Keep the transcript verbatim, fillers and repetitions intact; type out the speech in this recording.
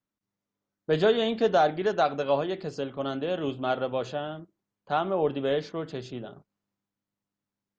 به جای اینکه درگیر دغدغه‌های کسل کننده روزمره باشم، طعم اردیبهشت رو چشیدم.